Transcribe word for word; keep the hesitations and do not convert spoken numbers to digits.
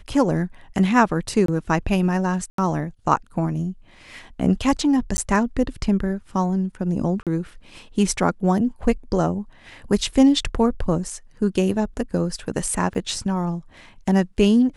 Kill her, and have her, too, if I pay my last dollar, thought Corny. And catching up a stout bit of timber fallen from the old roof, he struck one quick blow, which finished poor Puss, who gave up the ghost with a savage snarl and a vain